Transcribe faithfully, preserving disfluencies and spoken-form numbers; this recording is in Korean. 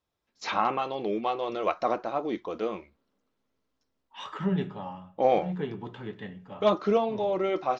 사만 원, 오만 원을 왔다 갔다 하고 있거든. 아, 그러니까. 어. 그러니까 이게 못하겠다니까. 그러니까 그런 어, 거를 봤을